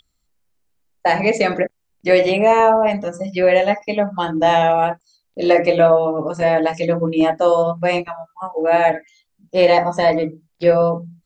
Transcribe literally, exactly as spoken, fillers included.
Sabes que siempre yo llegaba, entonces yo era la que los mandaba, la que los, o sea, la que los unía a todos, venga, vamos a jugar. Era, o sea, yo, yo